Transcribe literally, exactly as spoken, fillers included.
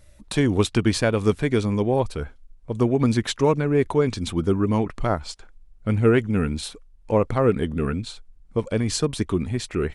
Too was to be said of the figures on the water, of the woman's extraordinary acquaintance with the remote past, and her ignorance, or apparent ignorance, of any subsequent history.